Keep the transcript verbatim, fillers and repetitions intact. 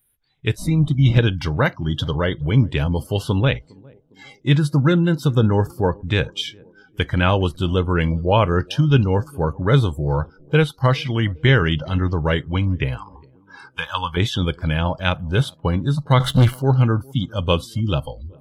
It seemed to be headed directly to the right wing dam of Folsom Lake. It is the remnants of the North Fork ditch. The canal was delivering water to the North Fork Reservoir that is partially buried under the right wing dam. The elevation of the canal at this point is approximately four hundred feet above sea level.